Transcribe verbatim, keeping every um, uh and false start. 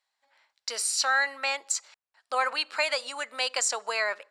discernment. Lord, we pray that you would make us aware of